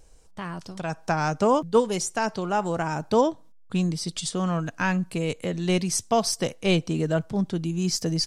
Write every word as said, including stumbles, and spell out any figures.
trattato. trattato, dove è stato lavorato, quindi se ci sono anche le risposte etiche dal punto di vista di